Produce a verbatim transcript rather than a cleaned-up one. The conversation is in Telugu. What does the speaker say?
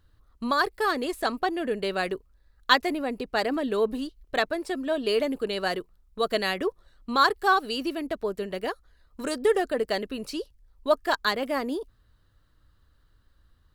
మార్కా అనే సంపన్నుడుండేవాడు. అతనివంటి పరమ లోభి ప్రపంచంలో లేడనుకునేవారు. ఒకనాడు మార్కా వీధివెంట పోతుండగా వృద్ధుడొకడు కనిపించి ఒక్క అరగానీ